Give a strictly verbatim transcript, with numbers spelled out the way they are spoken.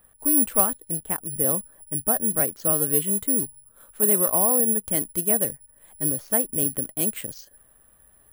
Queen Trot and Cap'n Bill and Button-Bright saw the vision too, for they were all in the tent together, and the sight made them anxious.